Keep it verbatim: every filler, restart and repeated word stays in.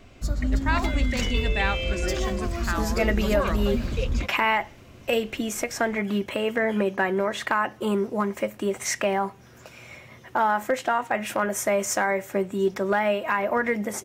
They're probably thinking about positions of power. This is going to be of the Cat A P six hundred D paver made by Norscot in one fiftieth scale. Uh, first off, I just want to say sorry for the delay. I ordered this